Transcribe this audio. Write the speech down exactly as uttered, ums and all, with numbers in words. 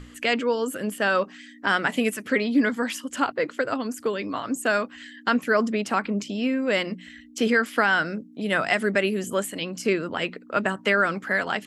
schedules. And so um, I think it's a pretty universal topic for the homeschooling mom. So I'm thrilled to be talking to you and to hear from, you know, everybody who's listening to like about their own prayer life